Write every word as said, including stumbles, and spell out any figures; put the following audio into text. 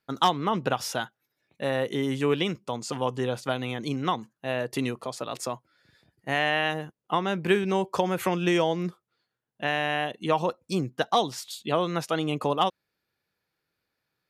en annan brasse eh, i Joel Linton som var dyrast värvningen innan eh, till Newcastle alltså. Eh, ja men Bruno kommer från Lyon. Eh, jag har inte alls, jag har nästan ingen koll alls